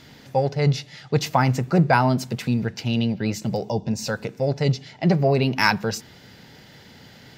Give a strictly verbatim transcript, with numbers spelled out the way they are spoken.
voltage, which finds a good balance between retaining reasonable open circuit voltage and avoiding adverse